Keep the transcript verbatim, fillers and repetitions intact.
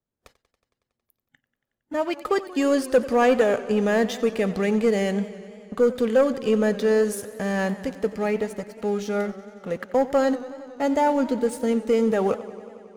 Now we could use the brighter image. We can bring it in, go to load images and pick the brightest exposure, click open, and that will do the same thing. That will